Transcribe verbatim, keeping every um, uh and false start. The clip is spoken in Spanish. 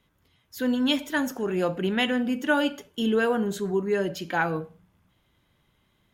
Su niñez transcurrió primero en Detroit y luego en un suburbio de Chicago.